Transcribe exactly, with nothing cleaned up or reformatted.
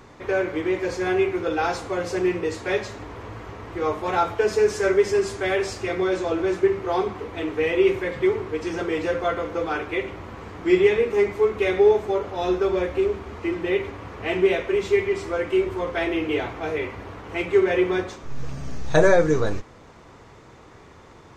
Vivek Asrani to the last person in dispatch. For after sales service and spares, Chemo has always been prompt and very effective, which is a major part of the market. We really thankful Chemo for all the working till date, and we appreciate its working for Pan India ahead. Thank you very much. Hello everyone.